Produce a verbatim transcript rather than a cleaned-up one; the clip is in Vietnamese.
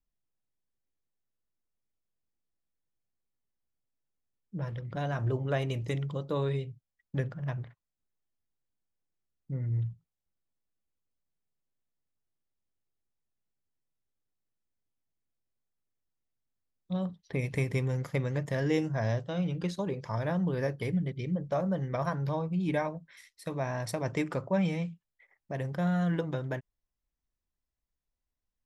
Bà đừng có làm lung lay niềm tin của tôi. Đừng có làm. Ừ. Ờ, thì thì thì mình thì mình có thể liên hệ tới những cái số điện thoại đó, người ta chỉ mình địa điểm mình tới mình bảo hành thôi, cái gì đâu. Sao bà sao bà tiêu cực quá vậy? Bà đừng có lung bà, bà